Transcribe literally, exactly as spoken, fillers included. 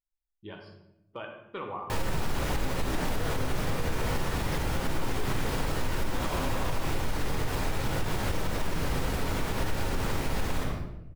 Yes, but it's been a while.